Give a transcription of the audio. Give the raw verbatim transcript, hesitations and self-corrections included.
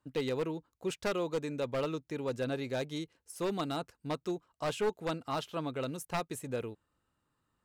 ಆಮ್ಟೆಯವರು ಕುಷ್ಠರೋಗದಿಂದ ಬಳಲುತ್ತಿರುವ ಜನರಿಗಾಗಿ ಸೋಮನಾಥ್ ಮತ್ತು ಅಶೋಕ್ವನ್ ಆಶ್ರಮಗಳನ್ನು ಸ್ಥಾಪಿಸಿದರು.